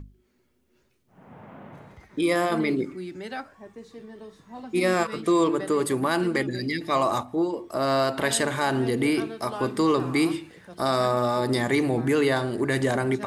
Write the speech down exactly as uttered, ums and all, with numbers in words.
Iya, Ini, mini. goedemiddag. Het is inmiddels half Iya, negen geweest. betul, Ik ben betul. even Cuman begonnen met bedanya het kalau aku eh, treasure hunt. Jadi eh, aan het aku tuh lebih lanceren. Ik had eh, gezegd, ik ga nyari mobil yang udah jarang we zijn